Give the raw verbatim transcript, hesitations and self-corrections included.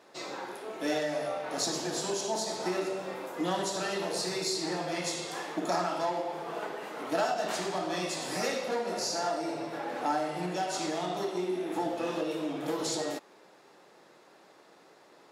É, essas pessoas com certeza não estranhem vocês se realmente o carnaval gradativamente recomeçar aí, aí engateando e voltando aí com toda a sua